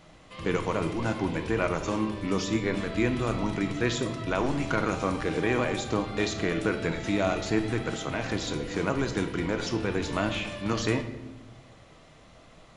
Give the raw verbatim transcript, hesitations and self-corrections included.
Pero por alguna puñetera razón, lo siguen metiendo al muy princeso. La única razón que le veo a esto, es que él pertenecía al set de personajes seleccionables del primer Super Smash, no sé.